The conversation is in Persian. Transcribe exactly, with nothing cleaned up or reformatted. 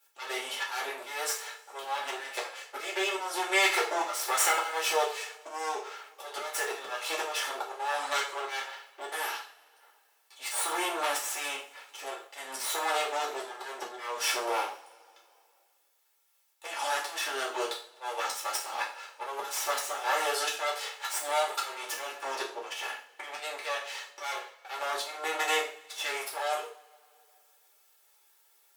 ولی هرگز گناهی نکرد. ولی به این منظور نیه که او وسوسه نمیشد، او قدرت الهی داشت که گناه نکنه. نه، عیسی مسیح که انسانی بود بدون گناه و شما حالت میشده بود با وسوسه ها و وسوسه های ازش باید اصلا قوی‌تر بوده باشه. میبینیم که در علاجین میبینیم شیطان